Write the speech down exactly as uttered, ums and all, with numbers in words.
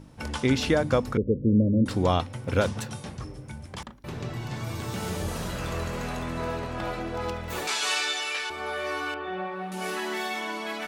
Asia cup cricket tournament हुआ रद्द।